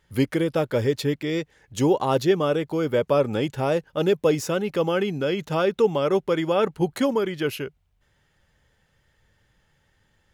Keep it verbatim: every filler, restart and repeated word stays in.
વિક્રેતા કહે છે કે, જો આજે મારે કોઈ વેપાર નહીં થાય અને પૈસાની કમાણી નહીં થાય તો મારો પરિવાર ભૂખ્યો મરી જશે.